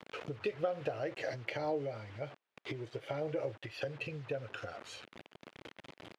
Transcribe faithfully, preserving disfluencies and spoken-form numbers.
With Dick Van Dyke and Carl Reiner, he was the founder of Dissenting Democrats.